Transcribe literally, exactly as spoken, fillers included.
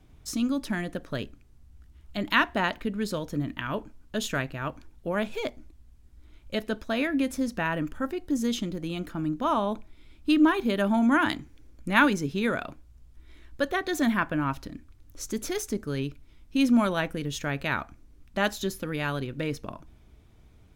single turn at the plate. An at-bat could result in an out, a strikeout, or a hit. If the player gets his bat in perfect position to the incoming ball, he might hit a home run. Now he's a hero. But that doesn't happen often. Statistically, he's more likely to strike out. That's just the reality of baseball.